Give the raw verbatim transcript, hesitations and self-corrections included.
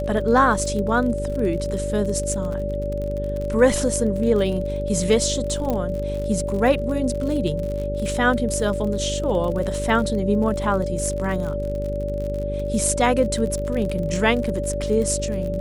but at last he won through to the furthest side. Breathless and reeling, his vesture torn, his great wounds bleeding, he found himself on the shore where the fountain of immortality sprang up. He staggered to its brink and drank of its clear stream.